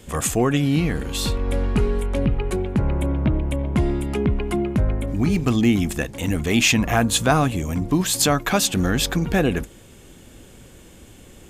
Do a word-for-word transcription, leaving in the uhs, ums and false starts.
For forty years. We believe that innovation adds value and boosts our customers' competitiveness.